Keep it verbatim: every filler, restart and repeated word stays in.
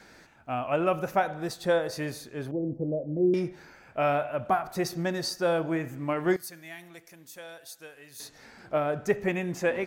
Uh, I love the fact that this church is, is willing to let me, uh, a Baptist minister with my roots in the Anglican church that is uh, dipping into